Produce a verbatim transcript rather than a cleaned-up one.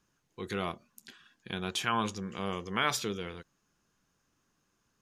Look it up. And I challenged the, uh, the master there.